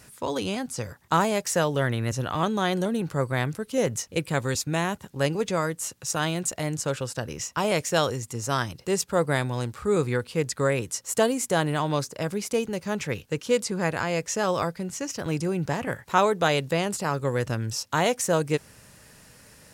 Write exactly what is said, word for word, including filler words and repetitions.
fully answer. I X L Learning is an online learning program for kids. It covers math, language arts, science, and social studies. I X L is designed. This program will improve your kids' grades. Studies done in almost every state in the country. The kids who had I X L are consistently doing better. Powered by advanced algorithms, I X L gives